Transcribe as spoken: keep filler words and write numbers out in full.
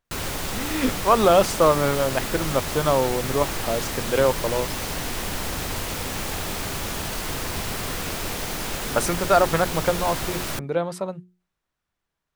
والله يا اسطى ن- نحترم نفسنا ونروح اسكندريه وخلاص. بس انت تعرف هناك مكان نقعد فيه في اسكندريه مثلا؟